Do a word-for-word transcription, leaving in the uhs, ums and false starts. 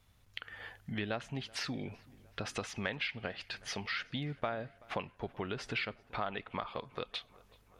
Wir lassen nicht zu, dass das Menschenrecht zum Spielball von populistischer Panikmache wird.